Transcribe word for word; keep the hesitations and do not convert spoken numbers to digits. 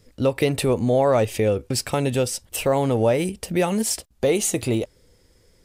look into it more, I feel. It was kind of just thrown away, to be honest. Basically,